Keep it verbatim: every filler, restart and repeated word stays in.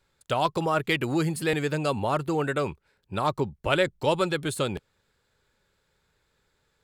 Stock market ఊహించలేని విధంగా మారుతూ ఉండడం నాకు భలే కోపం తెప్పిస్తోంది.